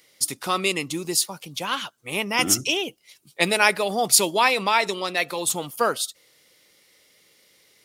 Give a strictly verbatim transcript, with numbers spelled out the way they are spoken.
to come in and do this fucking job, man. That's mm-hmm. it. And then I go home. So why am I the one that goes home first?